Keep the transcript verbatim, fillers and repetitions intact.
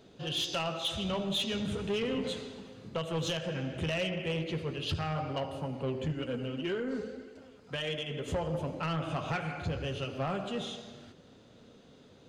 de staatsfinanciën verdeeld. Dat wil zeggen een klein beetje voor de schaamlab van cultuur en milieu. Beide in de vorm van aangeharkte reservaatjes.